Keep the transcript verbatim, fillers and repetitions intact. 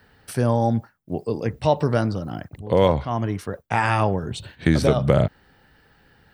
film, like Paul Provenza and I will oh, talk comedy for hours. He's about, the best.